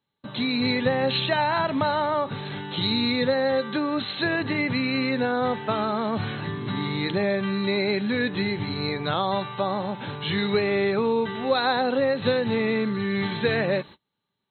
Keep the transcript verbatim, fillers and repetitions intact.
Qu'il est charmant, qu'il est douce, divine enfant. Il est né le divin enfant, jouer au bois, résonner musette.